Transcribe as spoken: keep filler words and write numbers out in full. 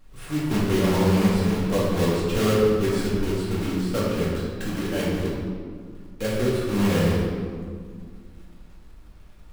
Frequently among Muslim fatwas, charitable disciplines will be subject to the angle. Efforts